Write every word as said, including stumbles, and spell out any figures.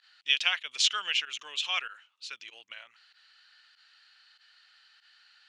The attack of the skirmishers grows hotter, said the old man.